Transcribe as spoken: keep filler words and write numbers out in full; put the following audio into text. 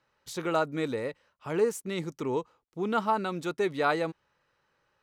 ವರ್ಷಗಳಾದ್ಮೇಲೆ ಹಳೇ ಸ್ನೇಹಿತ್ರು ಪುನಃ ನಮ್ ಜೊತೆ ವ್ಯಾಯಾಮ